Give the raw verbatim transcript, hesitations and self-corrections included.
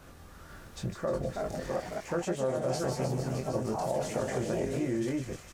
It's incredible. Churches are the best thing of the tall structures that you use.